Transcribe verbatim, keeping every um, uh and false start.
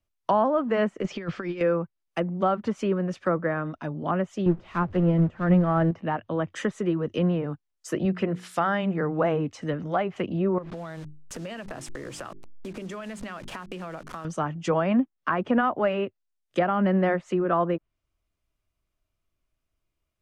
all of this is here for you. I'd love to see you in this program. I want to see you tapping in, turning on to that electricity within you so that you can find your way to the life that you were born to manifest for yourself. You can join us now at kathy heller dot com slash join. I cannot wait. Get on in there, see what all the